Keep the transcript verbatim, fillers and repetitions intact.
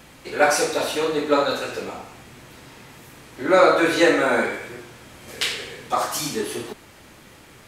et l'acceptation des plans de traitement. La deuxième partie de ce cours